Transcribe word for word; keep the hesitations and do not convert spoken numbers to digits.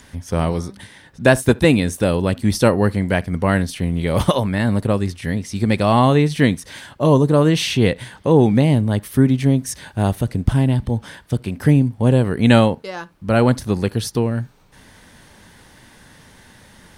So I was, that's the thing is though, like you start working back in the bar industry and you go, oh man, look at all these drinks. You can make all these drinks. Oh, look at all this shit. Oh man, like fruity drinks, uh, fucking pineapple, fucking cream, whatever, you know? Yeah. But I went to the liquor store